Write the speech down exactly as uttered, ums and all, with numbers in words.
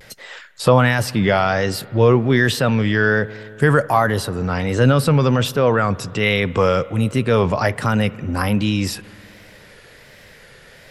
So I want to ask you guys, what were some of your favorite artists of the nineties? I know some of them are still around today, but when you think of iconic nineties